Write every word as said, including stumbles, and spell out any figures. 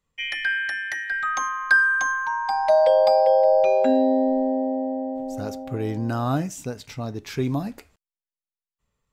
So that's pretty nice. Let's try the tree mic.